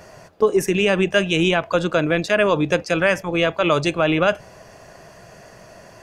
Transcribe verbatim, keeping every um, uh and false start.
तो इसलिए अभी तक यही आपका जो कन्वेंशन है वो अभी तक चल रहा है, इसमें कोई आपका लॉजिक वाली बात